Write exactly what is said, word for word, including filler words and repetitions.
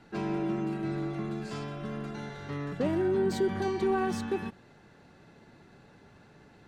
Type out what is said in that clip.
Friends who come to ask